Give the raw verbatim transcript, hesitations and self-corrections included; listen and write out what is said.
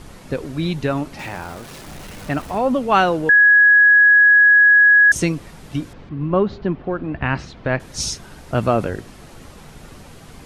that we don't have, and all the while we're missing the most important aspects of others.